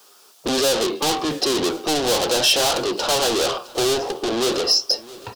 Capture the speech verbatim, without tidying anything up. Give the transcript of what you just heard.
Vous avez amputé le pouvoir d'achat des travailleurs pauvres ou modestes.